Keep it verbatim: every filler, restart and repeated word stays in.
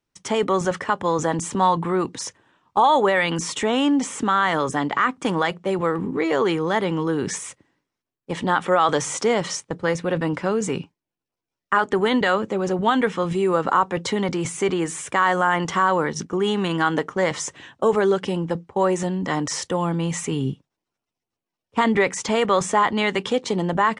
tables of couples and small groups, all wearing strained smiles and acting like they were really letting loose. If not for all the stiffs, the place would have been cozy. Out the window, there was a wonderful view of Opportunity City's skyline towers gleaming on the cliffs, overlooking the poisoned and stormy sea. Kendrick's table sat near the kitchen in the back